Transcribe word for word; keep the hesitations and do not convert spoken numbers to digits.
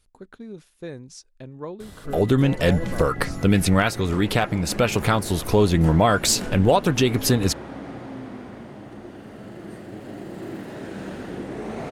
quickly with fins and rolling. Alderman Ed Burke. The Mincing Rascals are recapping the special counsel's closing remarks, and Walter Jacobson is